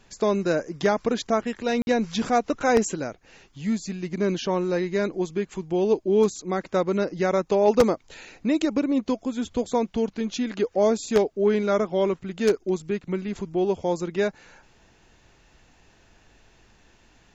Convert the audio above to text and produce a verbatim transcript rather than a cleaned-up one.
O'zbekistonda gapirish taqiqlangan jihati qaysilar? yuz yilligini nishonlagan o'zbek futboli o'z maktabini yarata oldimi? Nega bir ming to'qqiz yuz to'qson to'rtinchi yilgi Osiyo o'yinlari g'olibligi o'zbek milliy futboli hozirga